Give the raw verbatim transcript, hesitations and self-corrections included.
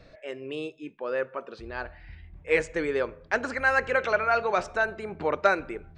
en mí y poder patrocinar este video. Antes que nada quiero aclarar algo bastante importante.